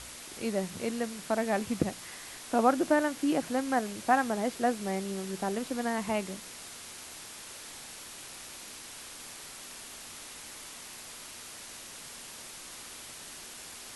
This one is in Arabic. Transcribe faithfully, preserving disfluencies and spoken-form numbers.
ايه ده؟ ايه اللي بنتفرج عليه ده؟ فبرضه فعلا في افلام مل... فعلا ملهاش لازمه، يعني ما بنتعلمش منها حاجه.